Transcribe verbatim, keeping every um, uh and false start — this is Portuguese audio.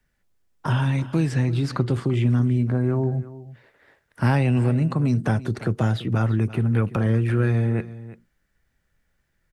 Ai, pois é, disso que eu tô fugindo, amiga. Eu. Ai, eu não vou nem comentar tudo que eu passo de barulho aqui no meu prédio. É.